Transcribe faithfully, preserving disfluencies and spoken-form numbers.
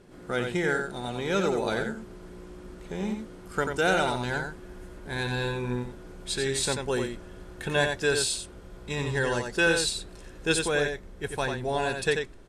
right here on the other wire. Okay, crimp that on there, and then see, simply connect this in here like this. This way, if I want to take